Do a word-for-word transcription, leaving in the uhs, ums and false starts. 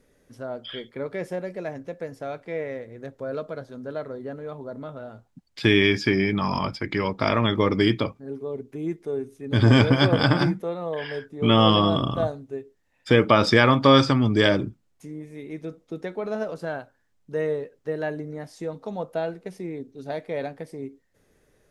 O sea, que creo que ese era el que la gente pensaba que después de la operación de la rodilla no iba a jugar más, ¿verdad? Sí, sí, no, se equivocaron, el gordito. El gordito, y sin embargo, el gordito no metió goles No, bastante. se pasearon todo ese mundial. Sí, sí, y tú, tú te acuerdas, de- o sea, de, de la alineación como tal, que si, tú sabes que eran que si.